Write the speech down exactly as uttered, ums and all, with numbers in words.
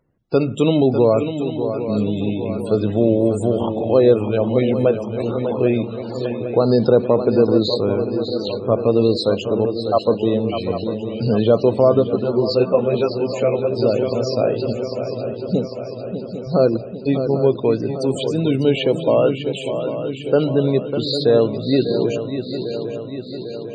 Tanto não me gosto de fazer, vou, vou recorrer ao mesmo método que recorri quando entrei para a P W C, para a P W C, para a P M G. Já estou a falar da P W C, talvez já se vou puxar uma desenho, não sei. Olha, digo uma coisa, estou vestindo os meus chapéus, tanto da minha posição, dia de hoje,